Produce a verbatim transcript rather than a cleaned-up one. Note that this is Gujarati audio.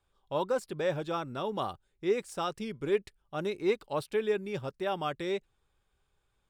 ઓગસ્ટ બે હજાર નવમાં એક સાથી બ્રિટ અને એક ઓસ્ટ્રેલિયનની હત્યા માટે